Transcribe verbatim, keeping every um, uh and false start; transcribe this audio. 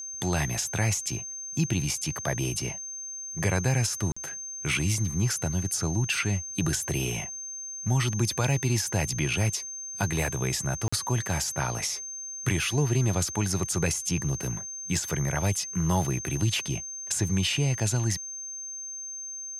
пламя страсти и привести к победе. Города растут, жизнь в них становится лучше и быстрее. Может быть, пора перестать бежать, оглядываясь на то, сколько осталось. Пришло время воспользоваться достигнутым и сформировать новые привычки, совмещая, казалось,